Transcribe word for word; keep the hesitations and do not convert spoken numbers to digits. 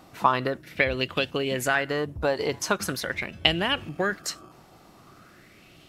find it fairly quickly as I did, but it took some searching. And that worked